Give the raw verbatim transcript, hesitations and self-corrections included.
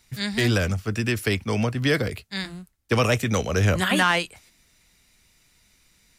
mm-hmm. et eller andet, for det, det er fake nummer, det virker ikke. Mm. Det var et rigtigt nummer, det her. Nej. Nej.